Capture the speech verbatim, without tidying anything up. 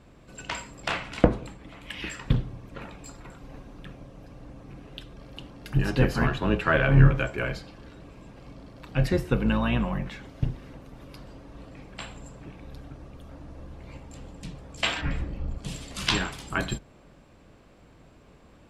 Yeah, it tastes orange. Let me try it out here with that, guys. I taste the vanilla and orange. Yeah, I do.